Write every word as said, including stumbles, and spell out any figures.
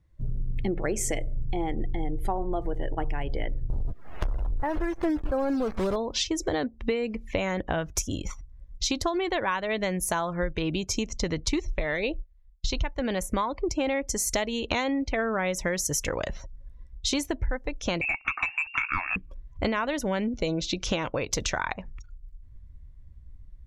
embrace it and, and fall in love with it like I did. Ever since Dylan was little, she's been a big fan of teeth. She told me that rather than sell her baby teeth to the tooth fairy, she kept them in a small container to study and terrorize her sister with. She's the perfect candidate. And now there's one thing she can't wait to try.